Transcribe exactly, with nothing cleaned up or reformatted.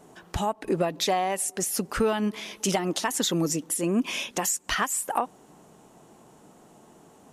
Pop über Jazz bis zu Chören, die dann klassische Musik singen. Das passt auch